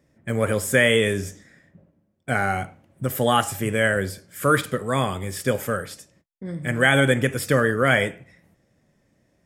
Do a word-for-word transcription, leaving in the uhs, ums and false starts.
And what he'll say is, uh, the philosophy there is first but wrong is still first. Mm-hmm. And rather than get the story right,